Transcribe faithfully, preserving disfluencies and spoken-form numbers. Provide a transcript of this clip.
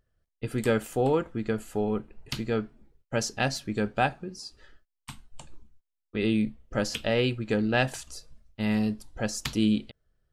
If we go forward, we go forward. If we go press S, we go backwards. We press A, we go left, and press D.